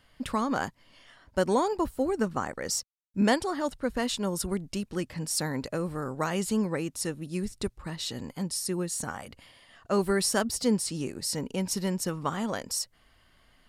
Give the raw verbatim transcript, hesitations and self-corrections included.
trauma. But long before the virus, mental health professionals were deeply concerned over rising rates of youth depression and suicide, over substance use and incidents of violence.